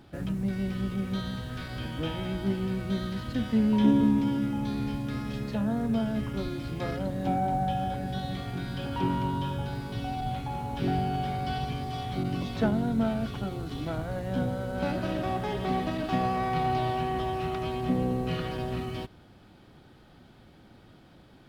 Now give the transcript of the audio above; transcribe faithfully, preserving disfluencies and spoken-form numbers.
And me, the way we used to be. Each time I close my eyes, each time I close my eyes.